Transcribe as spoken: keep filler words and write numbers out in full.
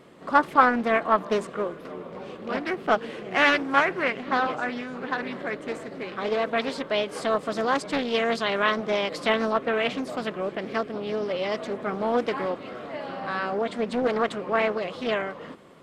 co-founder of this group. Wonderful. And Margaret, how are you? How do you participate? How do I participate? So for the last two years, I ran the external operations for the group and helping Yulia to promote the group, uh, what we do and what why we're here.